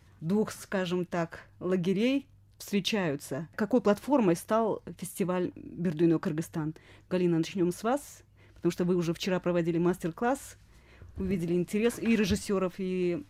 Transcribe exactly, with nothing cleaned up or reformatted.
двух, скажем так, лагерей встречаются. Какой платформой стал фестиваль «Бердуйно Кыргызстан»? Галина, начнем с вас, потому что вы уже вчера проводили мастер-класс, увидели интерес и режиссеров, и